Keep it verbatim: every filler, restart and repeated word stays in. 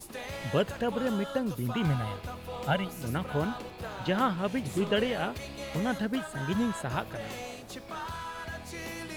ᱵᱟᱹᱫᱽ ᱴᱟᱵ ᱨᱮ ᱢᱤᱫᱴᱟᱝ ᱵᱤᱸᱫᱤ ᱢᱮᱱᱟᱭᱟ ᱟᱨ ᱤᱧ ᱚᱱᱟ ᱠᱷᱚᱱ ᱡᱟᱦᱟᱸ ᱦᱟᱹᱵᱤᱡ ᱦᱩᱭ ᱫᱟᱲᱮᱭᱟᱜᱼᱟ ᱚᱱᱟ ᱫᱷᱟᱹᱵᱤᱡ ᱥᱟᱺᱜᱤᱧᱤᱧ ᱥᱟᱦᱟᱜ ᱠᱟᱱᱟ ᱾